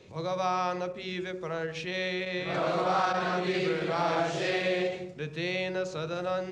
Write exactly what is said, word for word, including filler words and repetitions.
भगवानपि विप्रर्षे भगवानपि विप्रर्षे ऋतेन सदनं